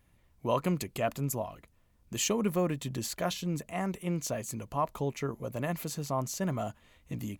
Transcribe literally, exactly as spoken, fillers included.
Welcome to Captain's Log, the show devoted to discussions and insights into pop culture with an emphasis on cinema in the